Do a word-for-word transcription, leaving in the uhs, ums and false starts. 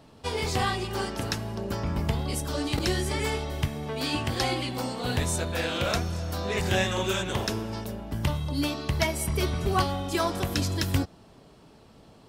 Les jarnicotes, les scrogneuses et les migraines, les bourreux, les saperlottes, les graines en donnant, les pestes et poids, diantres, fiches très fous.